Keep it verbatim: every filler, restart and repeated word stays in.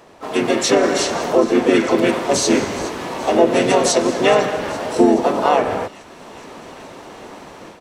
In the church, or do they commit a sin? Alam niyo ang sagot niya, who am I?